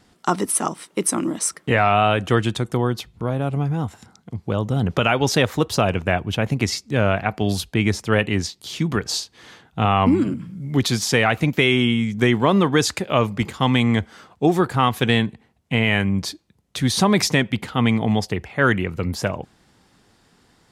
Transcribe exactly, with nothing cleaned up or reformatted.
of itself, its own risk. Yeah, uh, Georgia took the words right out of my mouth. Well done. But I will say a flip side of that, which I think is uh, Apple's biggest threat, is hubris. Um, mm. Which is to say, I think they they run the risk of becoming overconfident and to some extent becoming almost a parody of themselves.